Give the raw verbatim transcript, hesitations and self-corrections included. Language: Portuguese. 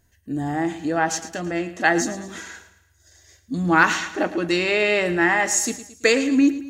né? E eu acho que também traz um, um ar para poder, né, se permitir